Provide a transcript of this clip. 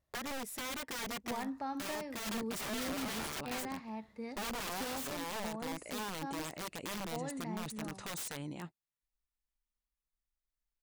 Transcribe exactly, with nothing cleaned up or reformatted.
One Pompey whose name this era had the chosen all eikä ilmeisesti muistanut Hosseinia.